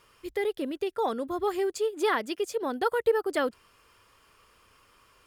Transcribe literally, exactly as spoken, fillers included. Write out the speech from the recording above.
ଭିତରେ କେମିତି ଏକ ଅନୁଭବ ହେଉଛି ଯେ ଆଜି କିଛି ମନ୍ଦ ଘଟିବାକୁ ଯାଉଛି।